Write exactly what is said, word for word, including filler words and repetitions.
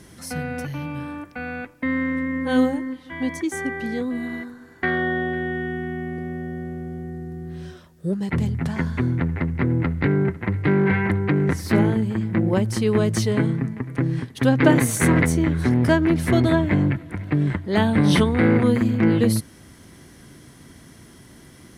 Sonne-t-elle? Ah ouais, je me dis c'est bien. On m'appelle pas soirée watchy watcher. Je dois pas se sentir comme il faudrait. L'argent et le